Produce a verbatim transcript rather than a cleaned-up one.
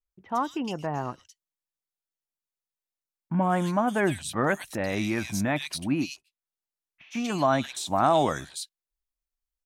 talking about? My mother's birthday is next week. She likes flowers.